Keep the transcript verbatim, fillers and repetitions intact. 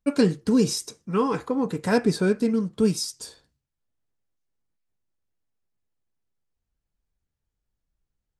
Creo que el twist, ¿no? Es como que cada episodio tiene un twist.